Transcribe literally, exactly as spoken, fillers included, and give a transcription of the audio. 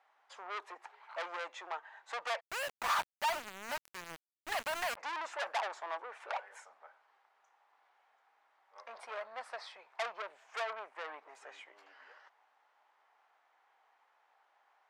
wrote it a year juma. So the impact that you make, the deal is what that was on a reflect. It's necessary. Oh, yeah, very, very necessary.